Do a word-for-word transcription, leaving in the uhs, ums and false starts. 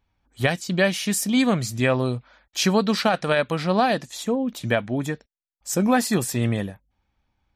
Я тебя счастливым сделаю. Чего душа твоя пожелает, все у тебя будет», — согласился Емеля.